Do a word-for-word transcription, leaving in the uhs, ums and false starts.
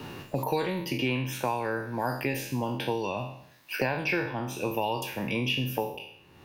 According to game scholar Marcus Montola, scavenger hunts evolved from ancient folk